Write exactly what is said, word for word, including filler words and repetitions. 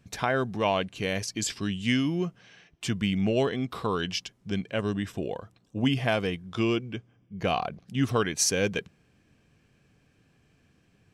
entire broadcast is for you to be more encouraged than ever before. We have a good God. You've heard it said that